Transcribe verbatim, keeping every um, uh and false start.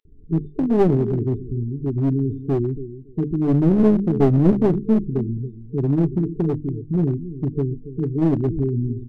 It's somewhere over this time that he may see that the remembrance of the mutual precedent that a mutual choice is made because agreed with the immediate